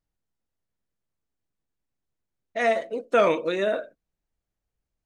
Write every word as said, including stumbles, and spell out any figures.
É, então, eu ia,